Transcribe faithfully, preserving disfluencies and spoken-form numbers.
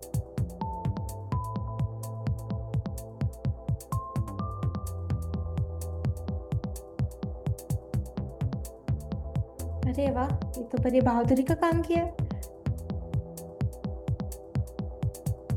अरे वाह! ये तो बड़ी बहादुरी का काम किया।